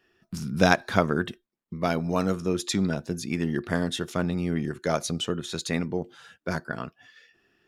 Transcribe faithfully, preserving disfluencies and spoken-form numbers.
that covered by one of those two methods, either your parents are funding you or you've got some sort of sustainable background,